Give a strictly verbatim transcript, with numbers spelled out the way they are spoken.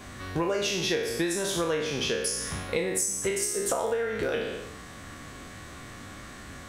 relationships, business relationships, and it's, it's, it's all very good.